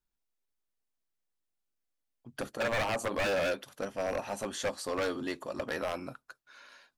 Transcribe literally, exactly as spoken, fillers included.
بتختلف على حسب، ايوه ايوه، بتختلف على حسب الشخص قريب ليك ولا بعيد عنك.